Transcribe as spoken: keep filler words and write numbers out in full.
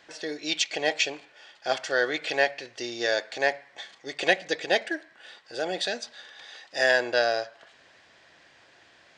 Through each connection after I reconnected the uh, connect reconnected the connector. Does that make sense? And uh,